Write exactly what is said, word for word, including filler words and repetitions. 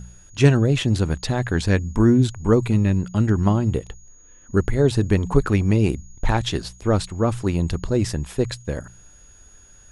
Generations of attackers had bruised, broken, and undermined it. Repairs had been quickly made, patches thrust roughly into place and fixed there.